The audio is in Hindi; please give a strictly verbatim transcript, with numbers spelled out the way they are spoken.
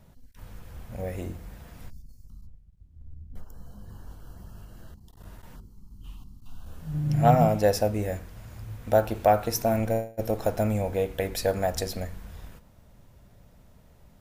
वही। हाँ जैसा भी है। बाकी पाकिस्तान का तो ख़त्म ही हो गया एक टाइप से अब मैचेस में।